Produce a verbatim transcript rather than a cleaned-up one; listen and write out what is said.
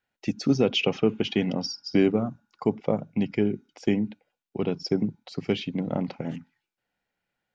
Die Zusatzstoffe bestehen aus Silber, Kupfer, Nickel, Zink oder Zinn zu verschiedenen Anteilen.